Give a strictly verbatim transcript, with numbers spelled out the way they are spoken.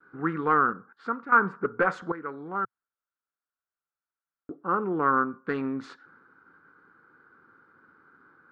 relearn. Sometimes the best way to learn is to unlearn things